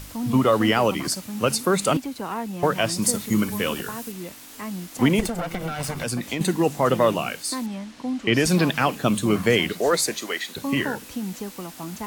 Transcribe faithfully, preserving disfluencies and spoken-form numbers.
Buddha realities. Let's first understand the core essence of human failure. We need to recognize it as an integral part of our lives. It isn't an outcome to evade or a situation to fear.